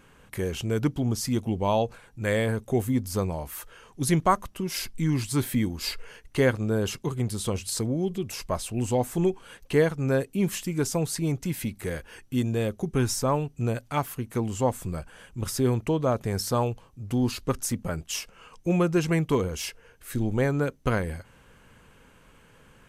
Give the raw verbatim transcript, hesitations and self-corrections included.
na diplomacia global na covid dezanove. Os impactos e os desafios, quer nas organizações de saúde do espaço lusófono, quer na investigação científica e na cooperação na África lusófona, mereceram toda a atenção dos participantes. Uma das mentoras, Filomena Pereira.